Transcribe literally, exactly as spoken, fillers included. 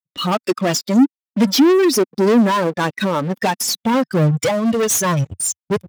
Pop the question? The jewelers at Blue Nile dot com have got sparkling down to a science with